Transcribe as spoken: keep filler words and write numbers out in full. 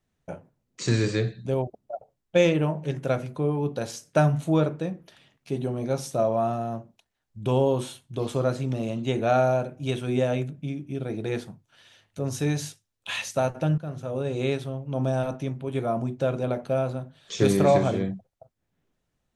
Sí, sí, sí. de Bogotá, pero el tráfico de Bogotá es tan fuerte que yo me gastaba dos, dos horas y media en llegar y eso ya ir y, y regreso. Entonces, ah, estaba tan cansado de eso, no me daba tiempo, llegaba muy tarde a la casa, entonces Sí, sí, trabajar en, sí.